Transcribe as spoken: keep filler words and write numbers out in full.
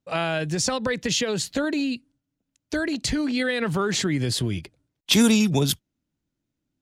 uh, to celebrate the show's thirty, thirty-two year anniversary this week. Judy was